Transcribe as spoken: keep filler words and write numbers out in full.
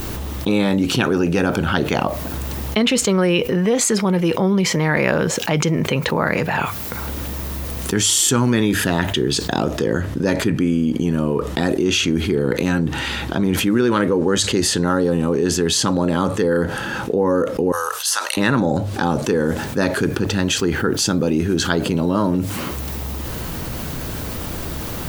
and you can't really get up and hike out. Interestingly, this is one of the only scenarios I didn't think to worry about. There's so many factors out there that could be, you know, at issue here. And I mean, if you really want to go worst case scenario, you know, is there someone out there or or some animal out there that could potentially hurt somebody who's hiking alone?